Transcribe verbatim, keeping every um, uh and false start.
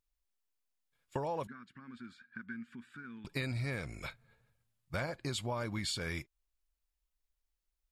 For all of God's promises have been fulfilled in him. That is why we say